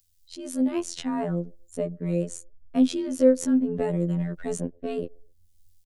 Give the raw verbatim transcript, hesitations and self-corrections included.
"She's a nice child," said Grace, "and she deserves something better than her present fate."